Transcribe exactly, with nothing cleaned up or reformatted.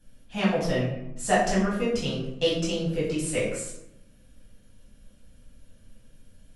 Hamilton, September fifteenth, eighteen fifty-six.